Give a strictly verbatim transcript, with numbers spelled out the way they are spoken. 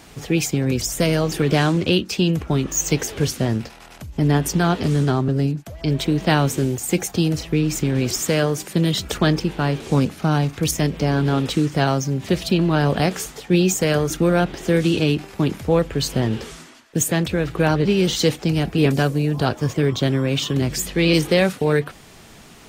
three series sales were down eighteen point six percent. And that's not an anomaly. In two thousand sixteen, three series sales finished twenty-five point five percent down on two thousand fifteen, while X three sales were up thirty-eight point four percent. The center of gravity is shifting at B M W. The third generation X three is therefore